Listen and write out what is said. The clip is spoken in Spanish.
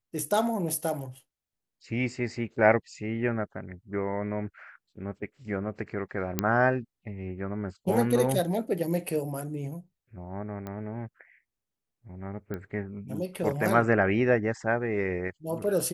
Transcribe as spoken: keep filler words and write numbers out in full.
¿Estamos o no estamos? Sí, sí, sí, claro que sí, Jonathan. Yo no, no te, yo no te quiero quedar mal, eh, yo no me No me quiere escondo. quedar mal, pues ya me quedó mal, mijo. No, no, no, no. No, no, no, pues es que Ya mm, me por quedó temas mal. de la vida, ya sabe, No, mm, pero sí